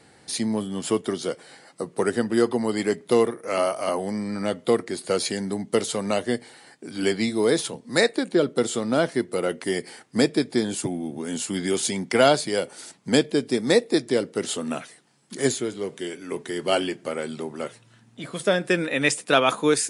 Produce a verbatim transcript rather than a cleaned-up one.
Decimos nosotros, por ejemplo, yo como director a, a un actor que está haciendo un personaje, le digo eso, métete al personaje para que, métete en su, en su idiosincrasia, métete, métete al personaje. Eso es lo que, lo que vale para el doblaje. Y justamente en, en este trabajo es,